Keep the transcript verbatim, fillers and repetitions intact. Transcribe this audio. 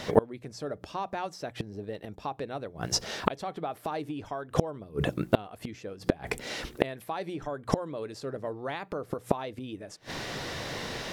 where we can sort of pop out sections of it and pop in other ones. I talked about five E hardcore mode uh, a few shows back, and five E hardcore mode is sort of a wrapper for five E that's